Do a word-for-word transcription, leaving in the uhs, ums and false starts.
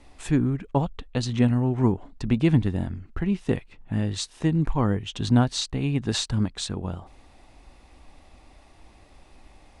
Food ought, as a general rule, to be given to them pretty thick, as thin porridge does not stay the stomach so well.